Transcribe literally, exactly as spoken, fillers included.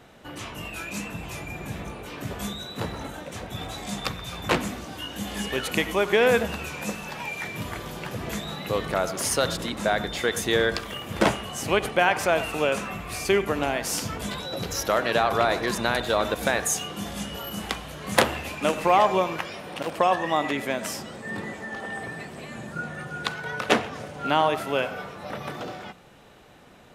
Switch kickflip, good. Both guys with such deep bag of tricks here. Switch backside flip, super nice. Starting it out right. Here's Nigel on defense. No problem, no problem on defense. Nollie flip.